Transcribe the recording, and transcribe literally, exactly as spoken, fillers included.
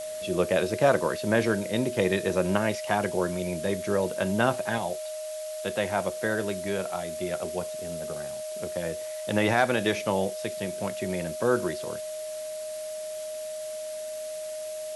you look at as a category. So measured and indicated is a nice category, meaning they've drilled enough out that they have a fairly good idea of what's in the ground, okay? And they have an additional sixteen point two million inferred resource.